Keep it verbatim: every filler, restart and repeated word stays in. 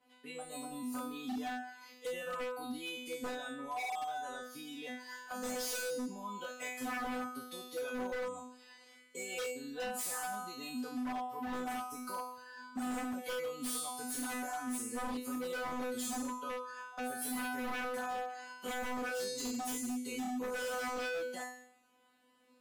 rimanevano in famiglia ed erano accuditi dalla nuora, dalla figlia. Adesso il mondo è cambiato, tutti lavorano e l'anziano diventa un po' problematico, ma non perché non sono affezionate, anzi le mie famiglie che sono molto affezionate al locale, però l'esigenza di tempo e la vita